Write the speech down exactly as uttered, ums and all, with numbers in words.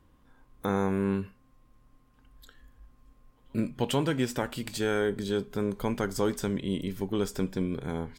Um, początek jest taki, gdzie, gdzie ten kontakt z ojcem i, i w ogóle z tym, tym